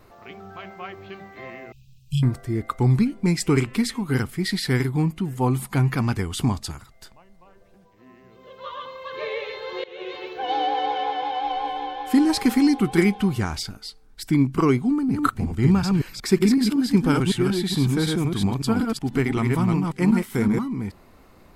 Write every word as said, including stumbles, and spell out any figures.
Πέμπτη εκπομπή με ιστορικές ηχογραφήσεις έργων του Wolfgang Amadeus Mozart. Φίλες και φίλοι του Τρίτου, γεια σας. Στην προηγούμενη εκπομπή μας ξεκινήσαμε την παρουσίαση συνθέσεων του Μότσαρτ που περιλαμβάνουν ένα θέμα με